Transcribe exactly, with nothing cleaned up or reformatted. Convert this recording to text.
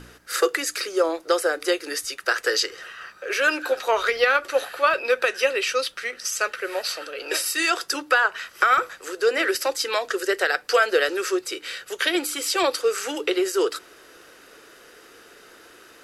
Focus client dans un diagnostic partagé. Je ne comprends rien. Pourquoi ne pas dire les choses plus simplement, Sandrine? Surtout pas. un. Vous donnez le sentiment que vous êtes à la pointe de la nouveauté. Vous créez une scission entre vous et les autres.